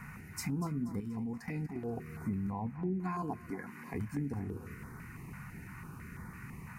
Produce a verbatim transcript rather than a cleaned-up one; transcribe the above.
請問你有冇聽過元朗烏鴉立羊喺邊度？